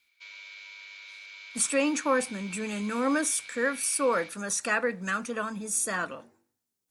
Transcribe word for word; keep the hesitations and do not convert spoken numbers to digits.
The strange horseman drew an enormous curved sword from a scabbard mounted on his saddle.